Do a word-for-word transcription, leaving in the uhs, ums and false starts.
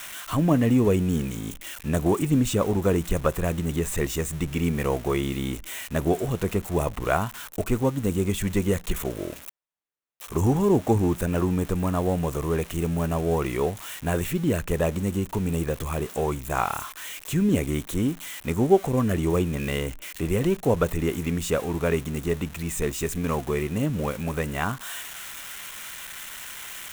Hauma na riũa inini, naguo ithimi cia ũrugarĩ ikiambatĩra nginyagia Celsius degree mĩrongo ĩrĩ, naguo ũhotekeku wa mbura ũkĩgwa nginyagia gĩcunjĩ gĩa kĩbũgũ. Rũhuho rũkũhurutana rumĩte mwena wa ũmotho rwerekeire mwena wa ũrĩo na thibidi ya kenda nginyagia ikũmi na ithatũ harĩ o ithaa. Kiumia gĩkĩ nĩ gũgũkorwo na riũa inene rĩrĩa rĩkwambatĩria ithimi cia ũrugarĩ nginyagia degree Celsius mĩrongo ĩrĩ na ĩmwe mũthenya